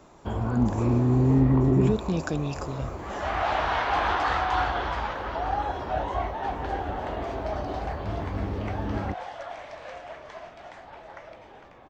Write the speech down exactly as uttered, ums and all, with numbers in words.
Улетные каникулы.